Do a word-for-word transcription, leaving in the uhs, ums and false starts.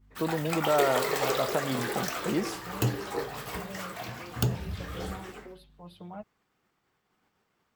todo mundo da, da, da família, então, é isso? Como se fosse uma